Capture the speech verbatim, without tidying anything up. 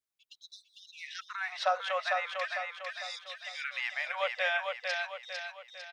සංශෝධනය වෙනුවට